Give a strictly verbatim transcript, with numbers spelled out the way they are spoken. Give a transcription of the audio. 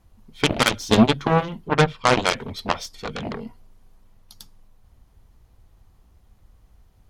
Finden als Sendeturm oder Freileitungsmast Verwendung.